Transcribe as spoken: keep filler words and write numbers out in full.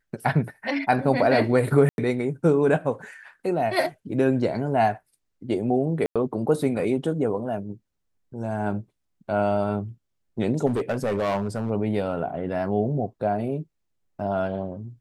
anh anh không phải là quê quê để nghỉ hưu đâu. Tức là chỉ đơn giản là chị muốn kiểu cũng có suy nghĩ trước giờ vẫn làm là ờ, những công việc ở Sài Gòn, xong rồi bây giờ lại là muốn một cái ờ,